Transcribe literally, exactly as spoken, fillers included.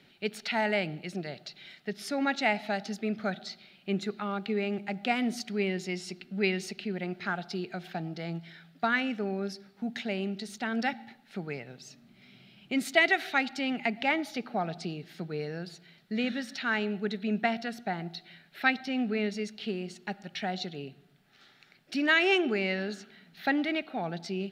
It's telling, isn't it, that so much effort has been put into arguing against Wales's, Wales securing parity of funding by those who claim to stand up for Wales. Instead of fighting against equality for Wales, Labour's time would have been better spent fighting Wales's case at the Treasury. Denying Wales funding equality